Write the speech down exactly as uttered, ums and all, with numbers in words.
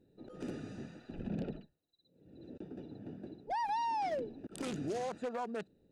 Woohoo! There's water on the